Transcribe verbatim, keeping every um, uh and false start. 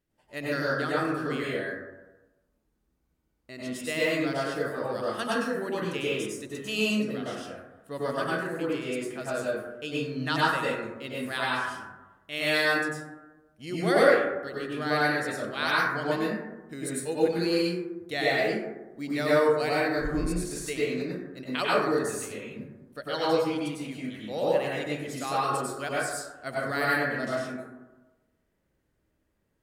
in her young career, and she's staying in Russia for over one hundred forty days, detained in Russia for over one hundred forty days because of a nothing infraction. And you worry. Brittany Griner is a black woman who's openly gay. We know Vladimir Putin's disdain, an outward disdain, for L G B T Q people, and I think if you saw those clips of Griner in Russian